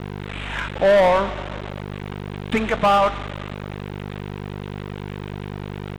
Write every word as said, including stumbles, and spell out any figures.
Or think about